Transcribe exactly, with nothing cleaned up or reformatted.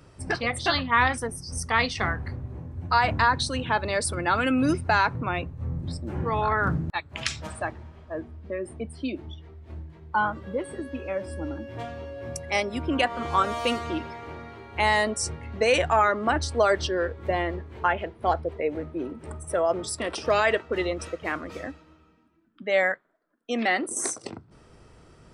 She actually has a sky shark. I actually have an air swimmer. Now I'm gonna move back my I'm just gonna roar back a second because there's it's huge. Um, this is the air swimmer, and you can get them on ThinkGeek, and they are much larger than I had thought that they would be. So I'm just gonna try to put it into the camera here. They're immense.